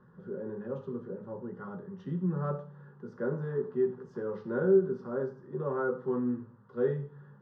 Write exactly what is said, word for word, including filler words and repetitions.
für einen Hersteller, für ein Fabrikat entschieden hat. Das Ganze geht sehr schnell, das heißt innerhalb von drei